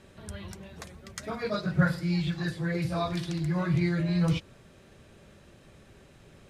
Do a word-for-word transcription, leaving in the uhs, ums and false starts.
Tell me about the prestige of this race. Obviously, you're here, Nino.